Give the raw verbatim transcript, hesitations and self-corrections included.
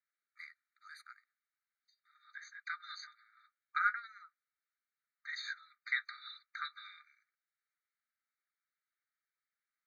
どうですかね。そうですね、多分その、あるんでしょうけど、多分、